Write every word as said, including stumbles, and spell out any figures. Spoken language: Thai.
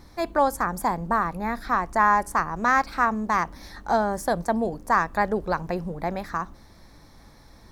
ในโปร สามแสน บาทเนี่ยค่ะจะสามารถทำแบบเอ่อเสริมจมูกจากกระดูกหลังใบหูได้ไหมคะ